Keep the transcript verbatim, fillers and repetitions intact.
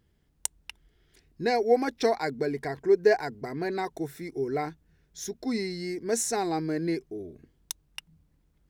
Ne wometsɔ agbeli-kaklo de agba me na Kofi o la, sukuyiyi mesea lãme nɛ o.